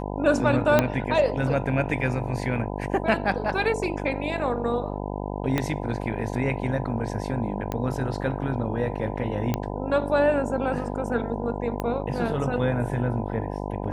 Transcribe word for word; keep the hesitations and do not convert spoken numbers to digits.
Nos Las faltó. matemáticas, Ay, las matemáticas no funcionan. pero tú, tú eres ingeniero, ¿no? Oye, sí, pero es que estoy aquí en la conversación y me pongo a hacer los cálculos, me voy a quedar calladito. No puedes hacer las dos cosas al mismo tiempo. Eso Ah, solo son- pueden hacer las mujeres, te cuento.